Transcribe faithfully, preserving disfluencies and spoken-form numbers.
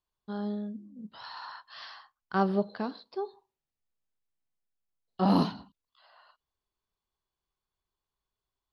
Eh, avvocato? Oh,